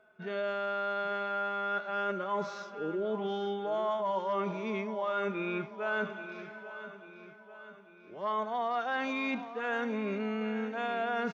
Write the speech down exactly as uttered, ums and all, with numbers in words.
جاء نصر الله والفتح ورأيت الناس